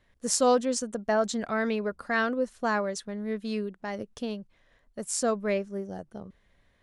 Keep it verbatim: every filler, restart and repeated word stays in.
The soldiers of the Belgian army were crowned with flowers when reviewed by the king that so bravely led them.